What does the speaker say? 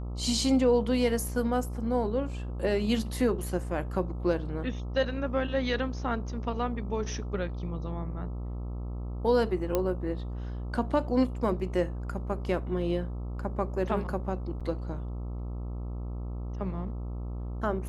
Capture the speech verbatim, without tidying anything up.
Şişince olduğu yere sığmazsa ne olur? Ee, yırtıyor bu sefer kabuklarını. Üstlerinde böyle yarım santim falan bir boşluk bırakayım o zaman ben. Olabilir, olabilir. Kapak unutma bir de. Kapak yapmayı. Kapaklarını Tamam. kapat mutlaka. Tamam. Tamam.